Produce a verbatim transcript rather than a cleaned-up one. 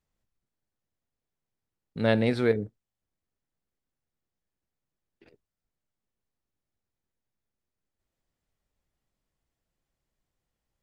Não é nem zoeira.